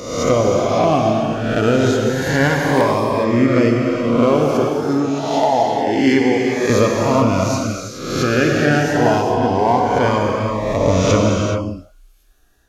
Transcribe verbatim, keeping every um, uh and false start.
cầu on as half we may know for whom all evil is upon us. So they cast off and walked out upon Jonah.